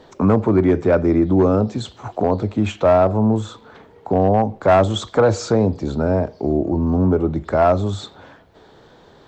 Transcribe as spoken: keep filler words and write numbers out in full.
Não poderia ter aderido antes por conta que estávamos com casos crescentes, né? O, o número de casos